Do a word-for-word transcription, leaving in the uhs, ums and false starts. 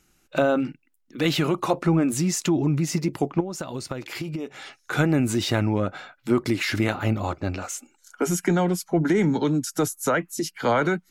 Ähm, welche Rückkopplungen siehst du und wie sieht die Prognose aus? Weil Kriege können sich ja nur wirklich schwer einordnen lassen. Das ist genau das Problem und das zeigt sich gerade